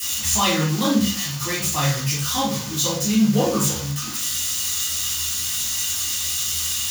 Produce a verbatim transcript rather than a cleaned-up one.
Fire in London and Great Fire in Chicago resulted in wonderful improvement.